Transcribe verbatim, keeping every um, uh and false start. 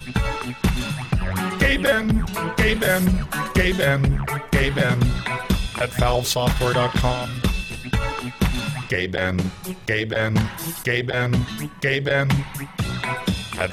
Gaben, Gaben, Gaben, Gaben at valve software dot com. Gaben, Gaben, Gaben, Gaben.